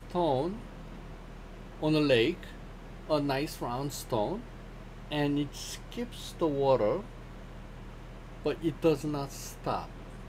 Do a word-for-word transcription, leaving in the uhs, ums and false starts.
stone on a lake, a nice round stone, and it skips the water, but it does not stop.